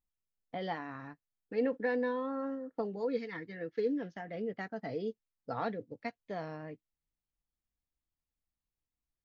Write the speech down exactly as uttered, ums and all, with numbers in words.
hay là mấy nút đó nó phân bố như thế nào trên bàn phím, làm sao để người ta có thể gõ được một cách ờ,